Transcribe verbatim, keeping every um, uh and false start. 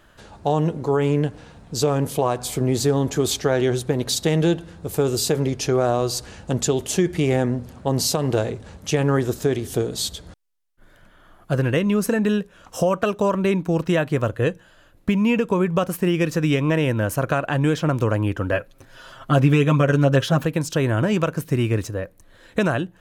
On green zone flights from New Zealand to Australia has been extended a further seventy-two hours until two p m on Sunday, January the thirty-first. അതിനിടെ ന്യൂസിലൻഡിൽ hotel quarantine പൂർത്തിയാക്കിയവർക്ക് പിന്നീട് Covid ബാധ സ്ഥിരീകരിച്ചത് എങ്ങനെയെന്ന് സർക്കാർ അന്വേഷണം തുടങ്ങിയിട്ടുണ്ട്. അതിവേഗം പടരുന്ന ദക്ഷിണാഫ്രിക്കൻ സ്ട്രെയിനാണ് ഇവർക്ക് സ്ഥിരീകരിച്ചത്. എന്നാൽ